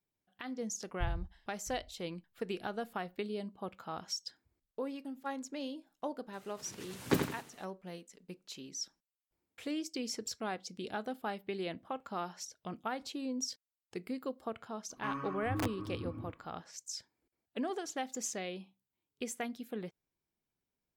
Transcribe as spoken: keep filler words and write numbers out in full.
and Instagram by searching for the Other five billion podcast. Or you can find me, Olga Pawlowski, at Lplate Big Cheese. Please do subscribe to the Other five billion podcast on iTunes, the Google Podcast app, or wherever you get your podcasts. And all that's left to say is thank you for listening.